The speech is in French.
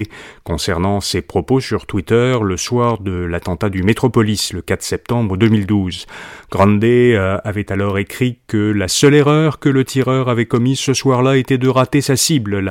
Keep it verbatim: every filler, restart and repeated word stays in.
concernant ses propos sur Twitter le soir de l'attentat du Métropolis, le quatre septembre deux mille douze. Grande euh, avait alors écrit que la seule erreur que le tireur avait commise ce soir-là était de rater sa cible,